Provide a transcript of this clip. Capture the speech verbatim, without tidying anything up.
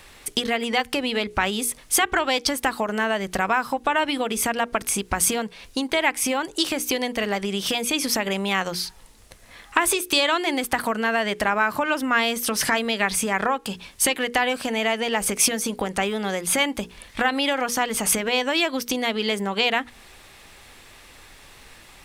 y realidad que vive el país, se aprovecha esta jornada de trabajo para vigorizar la participación, interacción y gestión entre la dirigencia y sus agremiados. Asistieron en esta jornada de trabajo los maestros Jaime García Roque, secretario general de la sección cincuenta y uno del CENTE, Ramiro Rosales Acevedo y Agustín Avilés Noguera,